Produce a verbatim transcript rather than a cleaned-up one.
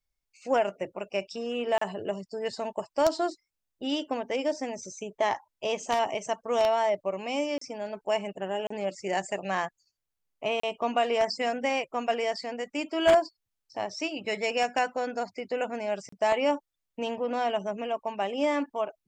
fuerte, porque aquí las- los estudios son costosos y como te digo, se necesita esa, esa prueba de por medio y si no, no puedes entrar a la universidad a hacer nada. Eh, convalidación de, convalidación de títulos, o sea, sí, yo llegué acá con dos títulos universitarios, ninguno de los dos me lo convalidan por